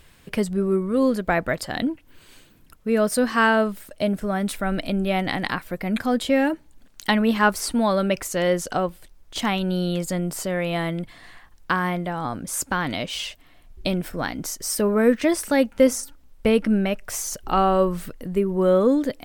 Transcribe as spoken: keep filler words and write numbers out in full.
because we were ruled by Britain. We also have influence from Indian and African culture, and we have smaller mixes of Chinese and Syrian and um, Spanish influence. So we're just like this big mix of the world